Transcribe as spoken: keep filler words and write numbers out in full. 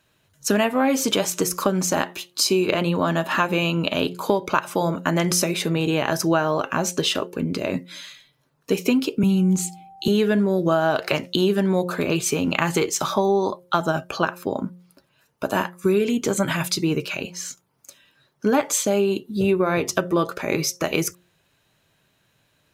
So whenever I suggest this concept to anyone of having a core platform and then social media as well as the shop window, they think it means even more work and even more creating as it's a whole other platform. But that really doesn't have to be the case. Let's say you write a blog post that is